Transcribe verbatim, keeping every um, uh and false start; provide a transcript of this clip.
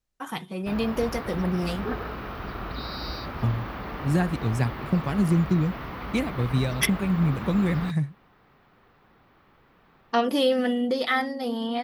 Có khoảng thời gian riêng tư cho tự mình này. Ờ, thực ra thì ở rạp cũng không quá là riêng tư ấy. Ý là bởi vì ờ, xung quanh mình vẫn có người mà. Ờ, thì mình đi ăn nè,